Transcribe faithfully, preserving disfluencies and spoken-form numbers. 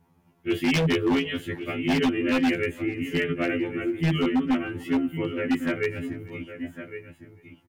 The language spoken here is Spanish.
Los siguientes dueños se expandieron el área residencial para convertirlo en una mansión fortaleza renacentista.